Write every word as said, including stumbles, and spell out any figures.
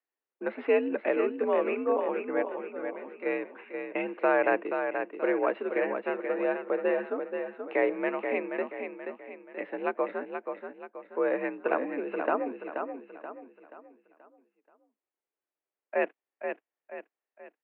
No sé si es el último domingo o el primer domingo que entra gratis, pero igual si tú quieres entrar otro día después de eso, que hay menos gente, esa es la cosa, pues entramos y visitamos, visitamos, visitamos, visitamos.